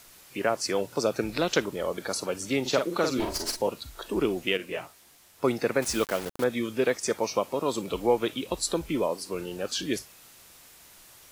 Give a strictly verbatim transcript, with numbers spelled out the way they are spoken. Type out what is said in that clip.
inspiracją. Poza tym, dlaczego miałaby kasować zdjęcia ukazujące sport, który uwielbia? Po interwencji lokalnych mediów dyrekcja poszła po rozum do głowy i odstąpiła od zwolnienia trzydziestu